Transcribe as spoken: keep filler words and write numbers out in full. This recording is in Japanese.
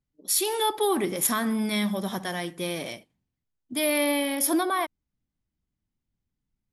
シンガポールでさんねんほど働いて、で、その前